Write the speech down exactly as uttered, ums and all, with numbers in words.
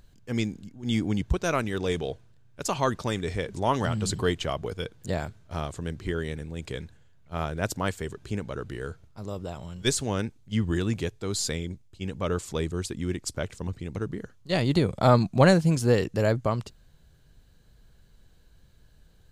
I mean, when you when you put that on your label, that's a hard claim to hit. Long Route mm. does a great job with it. Yeah. Uh, from Empyrean and Lincoln. Uh, and that's my favorite peanut butter beer. I love that one. This one, you really get those same peanut butter flavors that you would expect from a peanut butter beer. Yeah, you do. Um, one of the things that, that I've bumped